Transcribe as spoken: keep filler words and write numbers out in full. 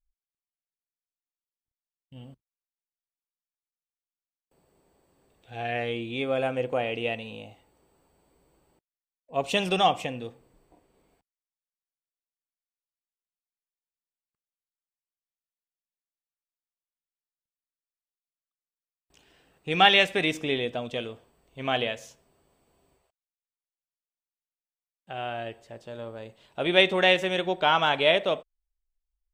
हम्म, भाई ये वाला मेरे को आइडिया नहीं है। ऑप्शन दो ना, ऑप्शन दो। हिमालयस पे रिस्क ले लेता हूँ, चलो हिमालयस। अच्छा चलो भाई, अभी भाई थोड़ा ऐसे मेरे को काम आ गया है तो